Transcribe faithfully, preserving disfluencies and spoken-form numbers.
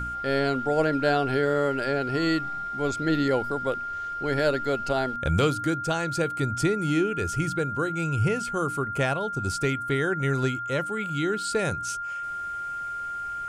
and brought him down here, and, and he was mediocre, but we had a good time. And those good times have continued as he's been bringing his Hereford cattle to the state fair nearly every year since.